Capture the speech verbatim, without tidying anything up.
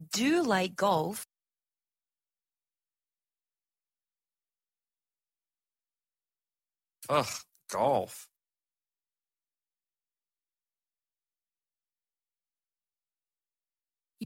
Do you like golf? Ugh, golf.